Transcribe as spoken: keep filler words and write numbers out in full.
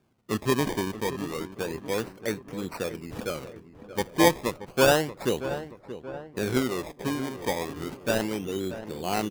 Introducing February twenty-first, eighteen seventy-seven. The fourth of twelve children, and Hooters two from his family moved to Lime